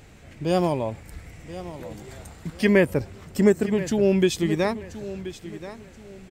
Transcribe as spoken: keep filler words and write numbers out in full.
Bemalol. Bemalol. ikki metr. ikki metr buncha o'n besh ligidan. o'n besh ligidan.